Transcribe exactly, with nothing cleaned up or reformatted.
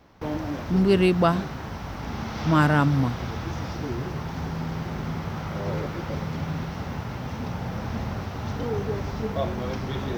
Mgbịrịgba mara mma.